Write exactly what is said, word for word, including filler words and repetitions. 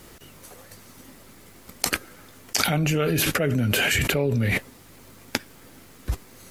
Angela is pregnant, she told me.